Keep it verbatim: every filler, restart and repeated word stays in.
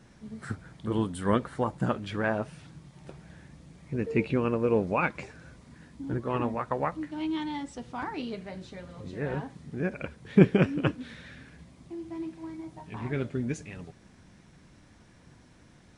Little drunk, flopped out giraffe. I'm gonna take you on a little walk. I'm gonna go on a walk a walk. You're going on a safari adventure, little giraffe. Yeah, yeah. I'm gonna go on a safari. And you're gonna bring this animal.